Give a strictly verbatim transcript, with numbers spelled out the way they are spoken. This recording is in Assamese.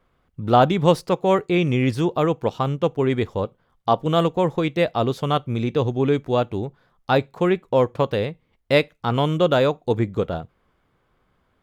ব্লাডিভষ্টকৰ এই নিৰ্জু আৰু প্ৰশান্ত পৰিৱেশত আপোনালোকৰ সৈতে আলোচনাত মিলিত হ'বলৈ পোৱাটো আক্ষৰিক অৰ্থতে এক আনন্দদায়ক অভিজ্ঞতা।